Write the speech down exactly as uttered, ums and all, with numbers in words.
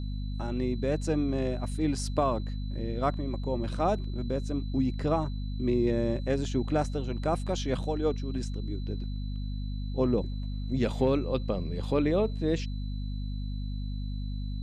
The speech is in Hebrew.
אני בעצם אפעיל ספארק רק ממקום אחד, ובעצם הוא יקרא מאיזשהו קלאסטר של קפקא, שיכול להיות שהוא distributed, או לא. יכול, עוד פעם, יכול להיות, יש